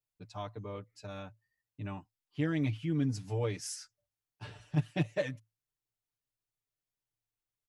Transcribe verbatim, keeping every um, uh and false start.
to talk about, uh, you know, hearing a human's voice.